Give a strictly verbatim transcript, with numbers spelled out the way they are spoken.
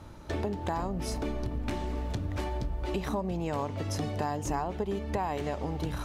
Und Downs. Ich kann meine Arbeit zum Teil selber einteilen und ich